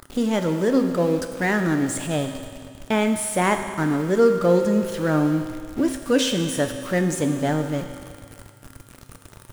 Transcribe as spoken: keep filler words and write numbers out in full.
He had a little gold crown on his head, and sat on a little golden throne with cushions of crimson velvet.